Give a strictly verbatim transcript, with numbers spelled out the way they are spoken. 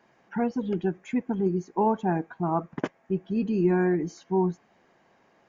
President of Tripoli's Auto Club, Egidio Sforza.